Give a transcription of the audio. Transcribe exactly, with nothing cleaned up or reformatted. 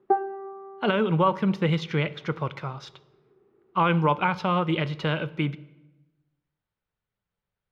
Hello and welcome to the History Extra podcast. I'm Rob Attar, the editor of B B C.